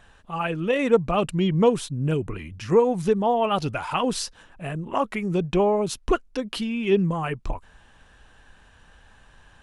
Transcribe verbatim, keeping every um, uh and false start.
I laid about me most nobly, drove them all out of the house, and locking the doors, put the key in my pocket.